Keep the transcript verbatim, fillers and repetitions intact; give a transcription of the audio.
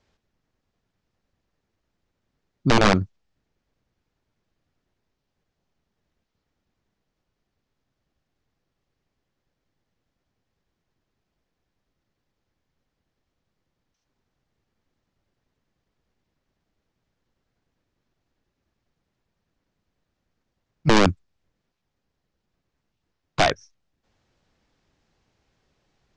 نعم. نعم. طيب.